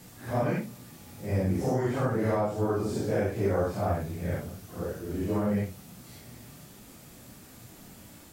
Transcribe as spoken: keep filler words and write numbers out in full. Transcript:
coming. And before we turn to God's Word, let's just dedicate our time to Him. Correct. Would you join me?